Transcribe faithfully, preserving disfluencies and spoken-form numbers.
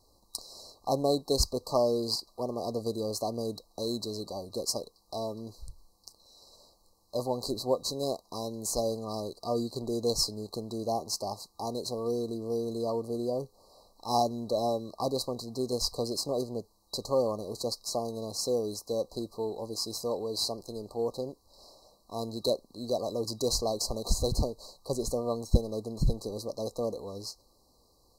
I made this because one of my other videos that I made ages ago gets like, um, everyone keeps watching it and saying like, oh, you can do this and you can do that and stuff, and it's a really, really old video, and um, I just wanted to do this because it's not even a tutorial on it, it was just something in a series that people obviously thought was something important, and you get you get like loads of dislikes on it because they don't, because it's the wrong thing and they didn't think it was what they thought it was.